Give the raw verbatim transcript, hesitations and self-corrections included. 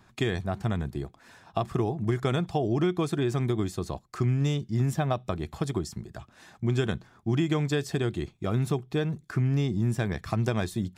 높게 나타나는데요. 앞으로 물가는 더 오를 것으로 예상되고 있어서 금리 인상 압박이 커지고 있습니다. 문제는 우리 경제 체력이 연속된 금리 인상을 감당할 수 있게